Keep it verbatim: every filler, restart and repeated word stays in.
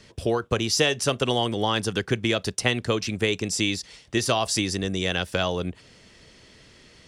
report, but he said something along the lines of there could be up to ten coaching vacancies this offseason in the N F L. And